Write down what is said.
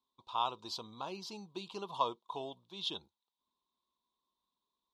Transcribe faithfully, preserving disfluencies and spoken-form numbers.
part of this amazing beacon of hope called Vision.